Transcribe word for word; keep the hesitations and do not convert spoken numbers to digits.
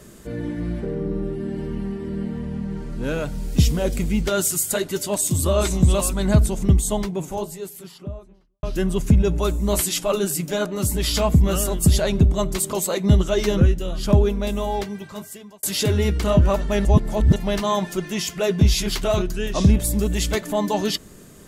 Yeah. Ich merke wieder, es ist Zeit jetzt was zu sagen. Lass mein Herz auf einem Song, bevor sie es zerschlagen. Denn so viele wollten, dass ich falle, sie werden es nicht schaffen. Es hat sich eingebrannt, das aus eigenen Reihen. Schau in meine Augen, du kannst sehen, was ich erlebt hab. Hab mein Wort, Gott nicht mein Arm, für dich bleibe ich hier stark. Am liebsten würde ich wegfahren, doch ich